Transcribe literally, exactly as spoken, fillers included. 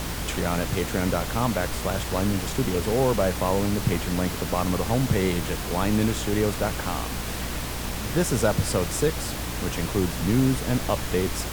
Patreon at patreon.com backslash Blind Ninja Studios, or by following the Patreon link at the bottom of the homepage at blind ninja studios dot com. This is episode six, which includes news and updates